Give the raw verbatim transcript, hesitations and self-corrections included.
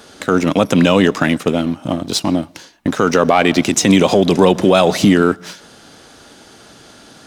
encouragement. Let them know you're praying for them. Uh, just want to encourage our body to continue to hold the rope well here.